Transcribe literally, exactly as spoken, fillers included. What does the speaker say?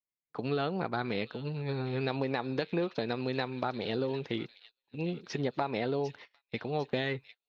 cũng lớn mà, ba mẹ cũng ờ, năm mươi năm đất nước rồi, năm mươi năm ba mẹ luôn thì cũng sinh nhật ba mẹ luôn thì cũng ok.